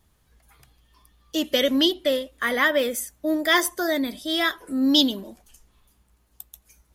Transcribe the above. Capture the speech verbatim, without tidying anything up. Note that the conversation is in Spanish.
Y permite a la vez un gasto de energía mínimo.